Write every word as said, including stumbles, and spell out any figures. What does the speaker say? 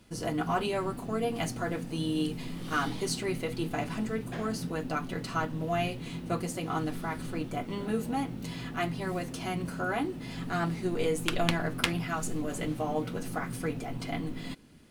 An audio recording as part of the um, History fifty-five hundred course with Doctor Todd Moy, focusing on the frack-free Denton movement. I'm here with Ken Curran, um, who is the owner of Greenhouse and was involved with frack-free Denton.